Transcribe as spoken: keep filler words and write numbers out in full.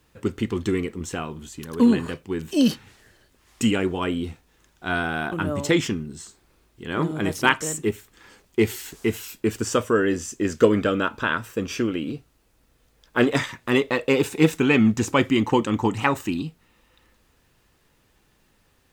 with people doing it themselves. You know, it'll Ooh. end up with Eeh. D I Y uh, oh, amputations. No. You know, no, and that's if that's if if if if the sufferer is is going down that path, then surely, and and it, if if the limb, despite being quote unquote healthy,